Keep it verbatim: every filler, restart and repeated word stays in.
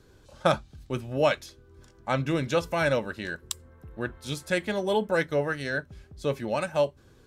Huh, with what? I'm doing just fine over here. We're just taking a little break over here. So if you want to help,